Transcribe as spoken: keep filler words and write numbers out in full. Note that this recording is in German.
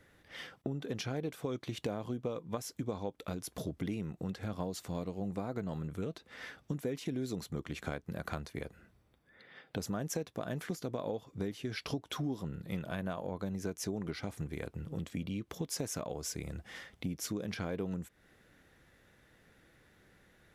und entscheidet folglich darüber, was überhaupt als Problem und Herausforderung wahrgenommen wird und welche Lösungsmöglichkeiten erkannt werden. Das Mindset beeinflusst aber auch, welche Strukturen in einer Organisation geschaffen werden und wie die Prozesse aussehen, die zu Entscheidungen führen.